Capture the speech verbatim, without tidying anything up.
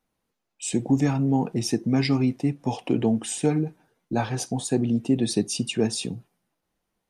Ce gouvernement et cette majorité portent donc seuls la responsabilité de cette situation.